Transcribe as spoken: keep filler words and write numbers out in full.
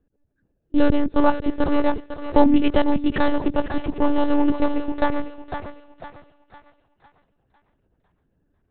Lorenzo Vázquez Herrera, un militar mexicano que participó en la Revolución Mexicana.